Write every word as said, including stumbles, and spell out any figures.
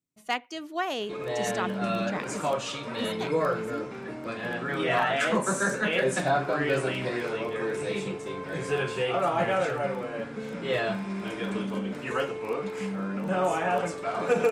effective way Man, to stop uh, tracks. It's called Sheepman. You are like really yeah, hardcore. It's, it's Capcom really, doesn't pay really localization team. Right? Is it a big? Oh no, I got it right away. Yeah. I get told me. You read the book? Or no, no I haven't. About it.